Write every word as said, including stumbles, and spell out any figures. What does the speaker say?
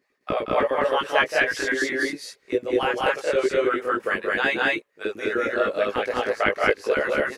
Uh, part of our Contact Center series. In the last episode, we heard Brandon Knight, the leader of the Contact Center Practice Declares.